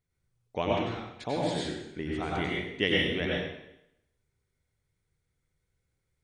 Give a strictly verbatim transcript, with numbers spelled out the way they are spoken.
广场、超市、理发店、电影院。